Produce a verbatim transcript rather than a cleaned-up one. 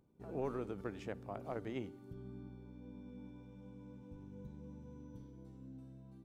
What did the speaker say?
Order of the British Empire, O B E.